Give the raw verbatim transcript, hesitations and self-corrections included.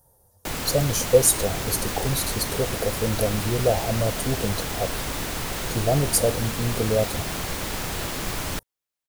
Seine Schwester ist die Kunsthistorikerin Daniela Hammer-Tugendhat, die lange Zeit in Wien gelehrte.